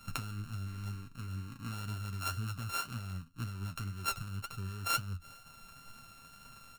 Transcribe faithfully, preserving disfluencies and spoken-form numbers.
and, and, and, and now holding his best, uh, you know, weekend of his career. So